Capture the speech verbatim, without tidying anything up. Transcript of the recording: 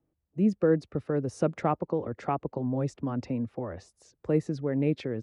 These birds prefer the subtropical or tropical moist montane forests, places where nature is